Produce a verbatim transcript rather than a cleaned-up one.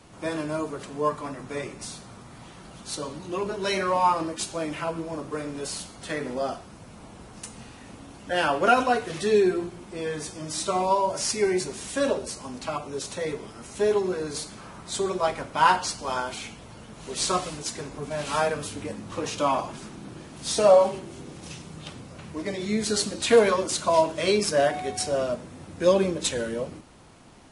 bending over to work on your baits. So a little bit later on, I'm going to explain how we want to bring this table up. Now, what I'd like to do is install a series of fiddles on the top of this table. And a fiddle is sort of like a backsplash or something that's going to prevent items from getting pushed off. So we're going to use this material. It's called A Z E C. It's a building material.